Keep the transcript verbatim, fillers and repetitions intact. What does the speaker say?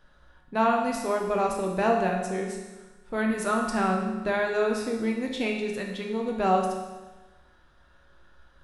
Not only sword but also bell dancers, for in his own town there are those who ring the changes and jingle the bells